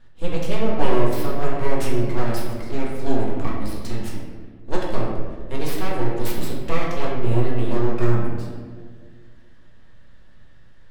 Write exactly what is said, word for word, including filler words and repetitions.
He became aware of somewhat bulging glass with clear fluid upon his attention, looked up, and discovered this was a dark young man in a yellow garment.